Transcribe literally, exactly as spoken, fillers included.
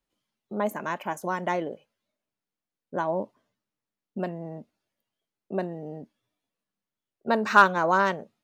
ไม่สามารถ trust ว่านได้เลยแล้วมันมันมันพังอ่ะว่าน